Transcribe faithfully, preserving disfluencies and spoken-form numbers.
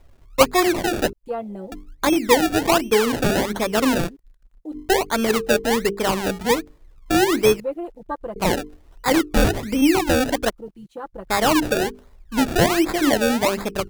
एकोणीसशे सत्त्याण्णव आणि दोन हजार दोन सालांच्या दरम्यान उत्तर अमेरिकेतील डुकरांमध्ये तीन वेगवेगळे उपप्रकार आणि भिन्न वंश प्रकृतीच्या प्रकारांचे विस्तरांचे नवीन वंश